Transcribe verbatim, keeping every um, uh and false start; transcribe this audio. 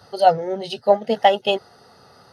os alunos, de como tentar entender